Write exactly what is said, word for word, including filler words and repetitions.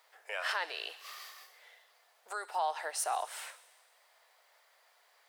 Yeah. Honey. RuPaul herself.